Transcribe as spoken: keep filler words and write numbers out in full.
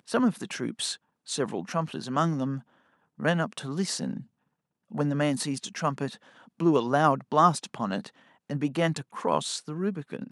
Some of the troops, several trumpeters among them, ran up to listen. When the man seized a trumpet, blew a loud blast upon it, and began to cross the Rubicon.